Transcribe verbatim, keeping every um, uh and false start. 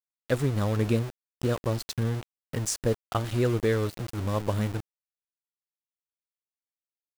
Every now and again, the outlaws turned and sped a hail of arrows into the mob behind them.